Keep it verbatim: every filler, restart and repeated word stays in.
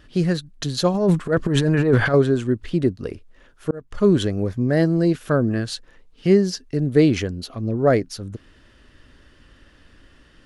He has dissolved representative houses repeatedly for opposing with manly firmness his invasions on the rights of the